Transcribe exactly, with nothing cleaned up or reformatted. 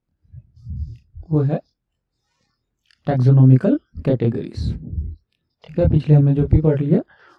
वो है taxonomical categories. ठीक है, पिछले हमने जो भी पढ़ लिया